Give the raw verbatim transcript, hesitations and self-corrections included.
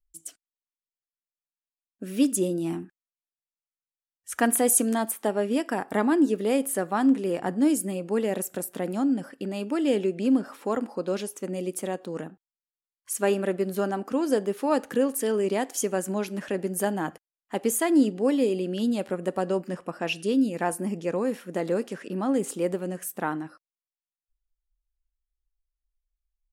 Введение. С конца семнадцатого века роман является в Англии одной из наиболее распространенных и наиболее любимых форм художественной литературы. Своим Робинзоном Крузо Дефо открыл целый ряд всевозможных робинзонад, описаний более или менее правдоподобных похождений разных героев в далеких и малоисследованных странах.